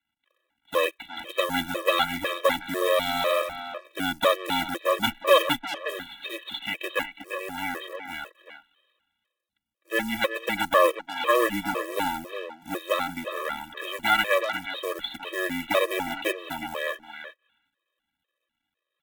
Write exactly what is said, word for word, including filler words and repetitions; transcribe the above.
Then you have to think about how are you going to move with zombies around, because you've got to have some sort of security, you've got to be able to get somewhere.